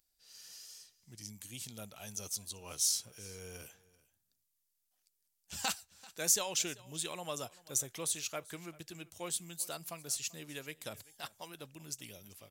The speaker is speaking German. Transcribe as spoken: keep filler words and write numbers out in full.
mit diesem Griechenland-Einsatz und sowas. Äh, ha, das ist ja auch schön, muss ich auch nochmal sagen, dass der Klossi schreibt, können wir bitte mit Preußen Münster anfangen, dass ich schnell wieder weg kann. Haben wir mit der Bundesliga angefangen.